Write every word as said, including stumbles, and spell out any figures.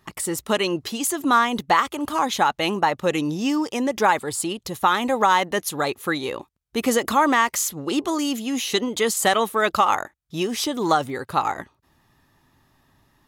is putting peace of mind back in car shopping by putting you in the driver's seat to find a ride that's right for you. Because at CarMax, we believe you shouldn't just settle for a car. You should love your car.